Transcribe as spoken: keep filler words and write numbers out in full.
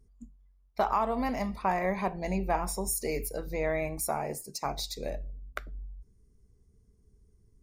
The Ottoman Empire had many vassal states of varying size attached to it.